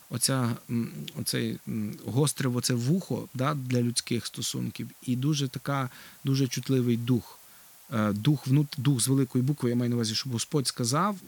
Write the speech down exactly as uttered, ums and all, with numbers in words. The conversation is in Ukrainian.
оця, оцей гостре оце вухо, да, для людських стосунків і дуже така, дуже чутливий дух. Дух, внут, дух з великої букви, я маю на увазі, щоб Господь сказав,